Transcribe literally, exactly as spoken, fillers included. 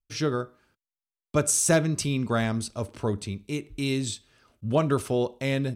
sugar, but seventeen grams of protein. It is wonderful. And